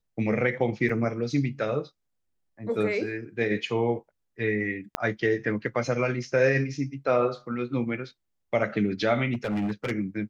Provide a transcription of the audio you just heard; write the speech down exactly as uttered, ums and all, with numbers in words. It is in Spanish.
como reconfirmar los invitados. Ok, Entonces, de hecho, eh, hay que, tengo que pasar la lista de mis invitados con los números para que los llamen y también les pregunten